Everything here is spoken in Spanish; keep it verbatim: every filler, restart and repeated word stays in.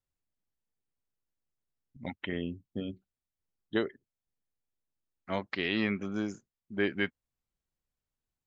Ok, sí. Yo, ok, entonces, de, de